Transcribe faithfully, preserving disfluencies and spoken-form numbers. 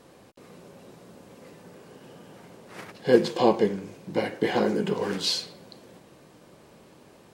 Heads popping back behind the doors.